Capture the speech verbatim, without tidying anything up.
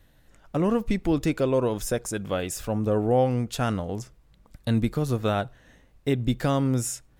A lot of people take a lot of sex advice from the wrong channels, and because of that, it becomes